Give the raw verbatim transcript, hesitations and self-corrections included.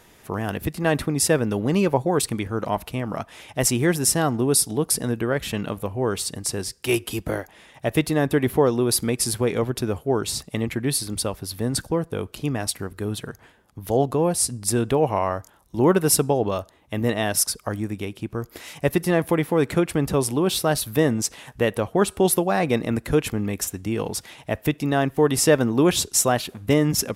for round. At fifty-nine twenty-seven, the whinny of a horse can be heard off camera. As he hears the sound, Lewis looks in the direction of the horse and says, "Gatekeeper." At fifty-nine thirty-four, Lewis makes his way over to the horse and introduces himself as Vince Clortho, Keymaster of Gozer, Volgos Zodohar, Lord of the Sebulba, and then asks, "Are you the gatekeeper?" At fifty-nine forty-four, the coachman tells Lewis slash Vince that the horse pulls the wagon and the coachman makes the deals. At fifty-nine forty-seven, Lewis slash Vince